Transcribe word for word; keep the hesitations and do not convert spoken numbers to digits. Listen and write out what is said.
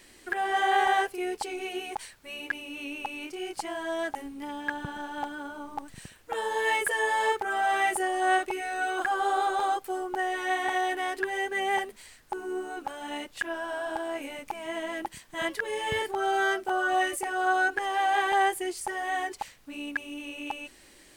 Refugee, we need each other now. Rise up, rise up, you hopeful men and women who might try again, and with one voice your message send. We need